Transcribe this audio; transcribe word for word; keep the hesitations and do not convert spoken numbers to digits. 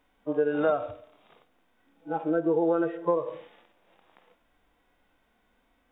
الحمد لله نحمده ونشكره